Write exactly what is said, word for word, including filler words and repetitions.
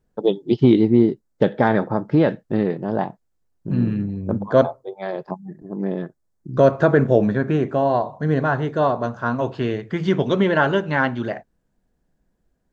ก็เป็นวิธีที่พี่จัดการกับความเครียดเออนั่นแหละอือืมมแล้วบอสก็อะเป็นไงทำไงทำไงอะก็ถ้าเป็นผมใช่ไหมพี่ก็ไม่มีอะไรมากพี่ก็บางครั้งโอเคคือจริงๆผมก็มีเวลาเลิกงานอยู่แหละ